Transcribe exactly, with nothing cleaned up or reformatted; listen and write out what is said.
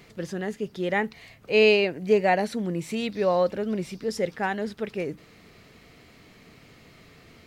personas que quieran eh, llegar a su municipio, a otros municipios cercanos, porque